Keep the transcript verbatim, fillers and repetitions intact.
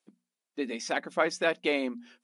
Did they sacrifice that game